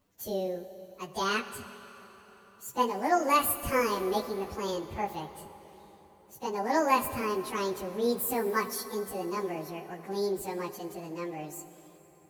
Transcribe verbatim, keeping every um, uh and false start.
to adapt, spend a little less time making the plan perfect, spend a little less time trying to read so much into the numbers or, or glean so much into the numbers,